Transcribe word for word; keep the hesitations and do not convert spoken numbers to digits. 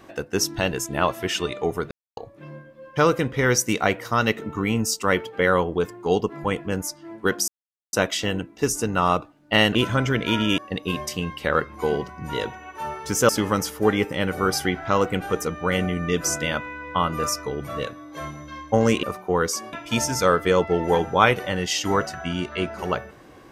that this pen is now officially over the hill. Pelican pairs the iconic green-striped barrel with gold appointments, grip section, piston knob, and eight hundred eighty-eight and eighteen karat gold nib. To celebrate Suvrun's fortieth anniversary, Pelican puts a brand new nib stamp on this gold nib. Only, of course, pieces are available worldwide and is sure to be a collector.